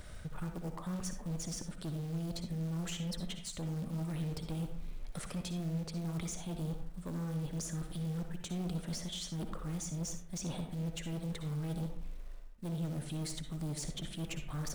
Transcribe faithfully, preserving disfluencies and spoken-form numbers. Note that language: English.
the probable consequences of giving way to the emotions which had stolen over him today, of continuing to notice Hetty, of allowing himself any opportunity for such slight caresses as he had been betrayed into already. Then he refused to believe such a future possible.